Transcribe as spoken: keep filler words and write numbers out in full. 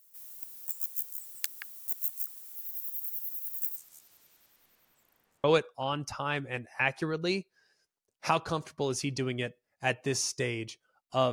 throw it on time and accurately, how comfortable is he doing it at this stage